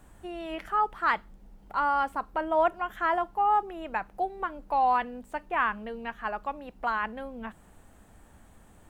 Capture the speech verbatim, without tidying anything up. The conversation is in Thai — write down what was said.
มีข้าวผัดสับปะรดนะคะแล้วก็มีแบบกุ้งมังกรสักอย่างหนึ่งนะคะแล้วก็มีปลานึ่ง